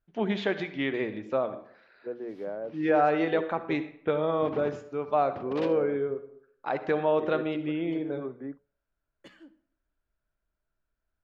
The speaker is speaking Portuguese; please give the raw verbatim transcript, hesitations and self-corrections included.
Tipo o Richard Gere, ele, sabe? Tá ligado? E aí ele é o capitão da, do bagulho. Aí tem uma outra ele é tipo menina.